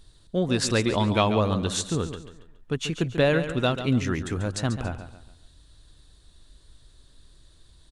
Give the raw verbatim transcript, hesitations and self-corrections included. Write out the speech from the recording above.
All this Lady Ongar well understood, but she could bear it without injury to her temper.